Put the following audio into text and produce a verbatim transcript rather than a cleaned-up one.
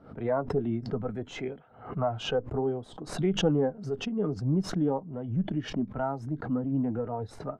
Prijatelji, dober večer. Naše projevsko srečanje začenjam z mislijo na jutrišnji praznik Marijinega rojstva.